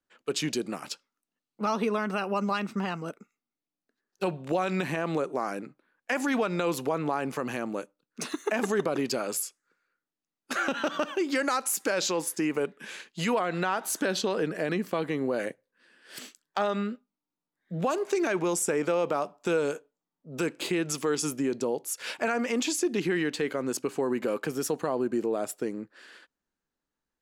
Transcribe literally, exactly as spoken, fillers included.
but you did not. Well, he learned that one line from Hamlet. The one Hamlet line. Everyone knows one line from Hamlet. Everybody does. You're not special, Steven. You are not special in any fucking way. Um, one thing I will say, though, about the the kids versus the adults, and I'm interested to hear your take on this before we go, because this will probably be the last thing